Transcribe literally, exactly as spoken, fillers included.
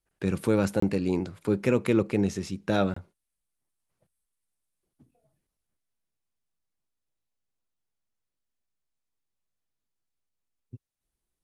pero fue bastante lindo. Fue creo que lo que necesitaba.